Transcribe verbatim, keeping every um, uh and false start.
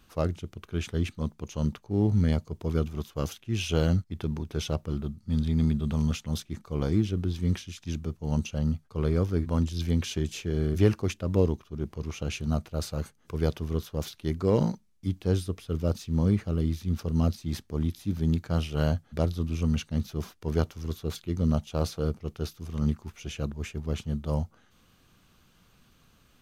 fakt, że podkreślaliśmy od początku, my jako powiat wrocławski, że, i to był też apel do, między innymi do dolnośląskich kolei, żeby zwiększyć liczbę połączeń kolejowych, bądź zwiększyć wielkość taboru, który porusza się na trasach powiatu wrocławskiego. I też z obserwacji moich, ale i z informacji z policji wynika, że bardzo dużo mieszkańców powiatu wrocławskiego na czas protestów rolników przesiadło się właśnie do